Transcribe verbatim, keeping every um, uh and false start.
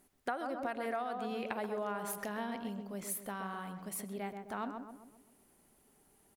Dato che parlerò di ayahuasca in questa, in questa diretta,